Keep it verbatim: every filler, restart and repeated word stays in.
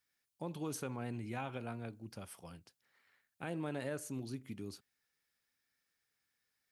Ondro ist ja mein jahrelanger guter Freund. Einen meiner ersten Musikvideos